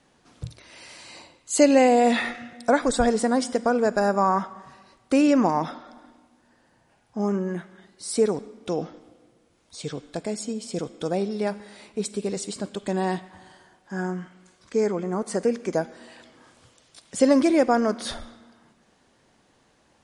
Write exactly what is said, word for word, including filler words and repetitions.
Selle rahvusvahelise naiste palvepäeva teema on sirutu, siruta käsi, sirutu välja, eesti keeles vist natukene äh, keeruline otse tõlkida. Selle on kirja pannud